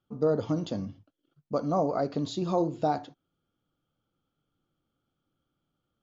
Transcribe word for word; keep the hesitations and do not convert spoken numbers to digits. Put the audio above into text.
bird hunting. But now I can see how that